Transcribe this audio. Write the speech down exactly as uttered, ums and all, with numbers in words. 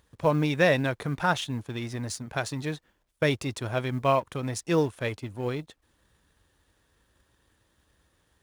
Upon me then a compassion for these innocent passengers, fated to have embarked on this ill-fated voyage,